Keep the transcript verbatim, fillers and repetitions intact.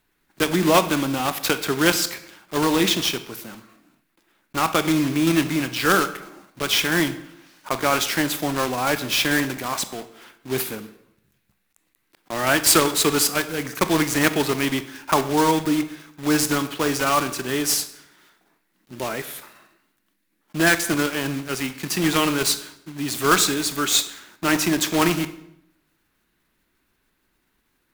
that we love them enough to, to risk a relationship with them. Not by being mean and being a jerk, but sharing how God has transformed our lives and sharing the gospel with them. All right, so so this a couple of examples of maybe how worldly wisdom plays out in today's life. Next, and, and as he continues on in this these verses, verse nineteen and twenty, he